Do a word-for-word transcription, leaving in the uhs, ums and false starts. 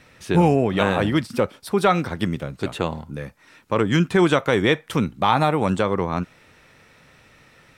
오, 야, 네. 이거 진짜 소장각입니다. 그렇죠. 네, 바로 윤태우 작가의 웹툰 만화를 원작으로 한